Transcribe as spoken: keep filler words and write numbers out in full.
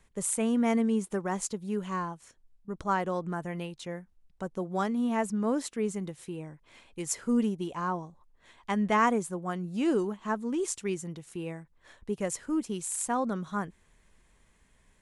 "The same enemies the rest of you have," replied Old Mother Nature, "but the one he has most reason to fear is Hooty the Owl, and that is the one you have least reason to fear, because Hooty seldom hunts."